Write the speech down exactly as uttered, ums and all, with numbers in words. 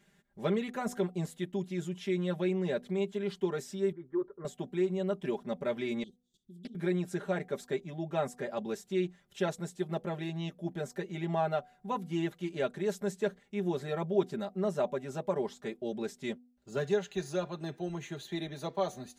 В Американском институте изучения войны отметили, что Россия ведет наступление на трех направлениях. Вдоль границы Харьковской и Луганской областей, в частности в направлении Купянска и Лимана, в Авдеевке и окрестностях и возле Работина на западе Запорожской области. Задержки с западной помощью в сфере безопасности